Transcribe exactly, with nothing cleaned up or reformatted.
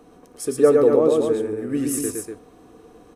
C'est bien dommage, mais oui, c'est